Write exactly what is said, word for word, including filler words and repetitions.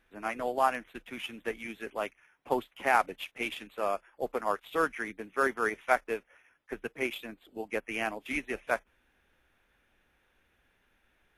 And I know a lot of institutions that use it, like post-CABG, patients, uh, open heart surgery, been very, very effective because the patients will get the analgesia effect